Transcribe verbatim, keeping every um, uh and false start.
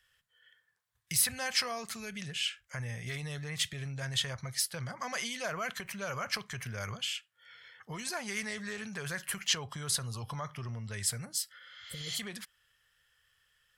İsimler çoğaltılabilir. Hani yayın evlerinin hiçbirinden de şey yapmak istemem. Ama iyiler var, kötüler var, çok kötüler var. O yüzden yayın evlerinde özellikle Türkçe okuyorsanız, okumak durumundaysanız takip edip